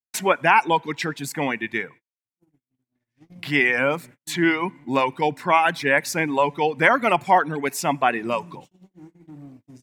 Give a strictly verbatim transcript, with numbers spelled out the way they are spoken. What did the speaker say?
Guess what that local church is going to do? Give to local projects and local, they're going to partner with somebody local.